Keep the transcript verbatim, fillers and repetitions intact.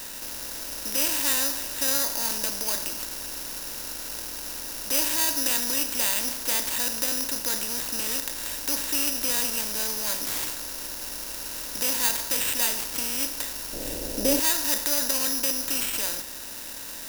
They have hair on the body. They have mammary glands that help them to produce milk to feed their younger ones. They have specialized teeth. They have heterodon dentition.